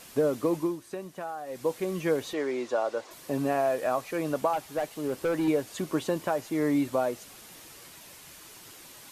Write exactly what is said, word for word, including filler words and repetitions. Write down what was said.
the Gogu Sentai Bokenger series, uh, the, and uh, I'll show you in the box, is actually the thirtieth Super Sentai series by